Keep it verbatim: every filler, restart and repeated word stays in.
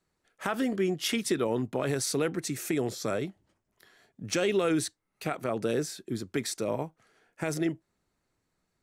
Having been cheated on by her celebrity fiancé, J Lo's Kat Valdez, who's a big star, has an